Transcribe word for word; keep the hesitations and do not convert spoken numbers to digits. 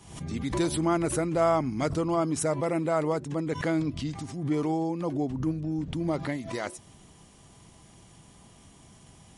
dibite sumana sanda matano a misa baranda alwati banda kan kiti fubero na gobu dumbu tuma kan itiasi